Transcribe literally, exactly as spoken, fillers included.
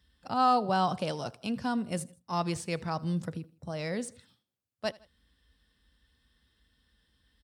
Oh, well, okay, look, income is obviously a problem for people, players, but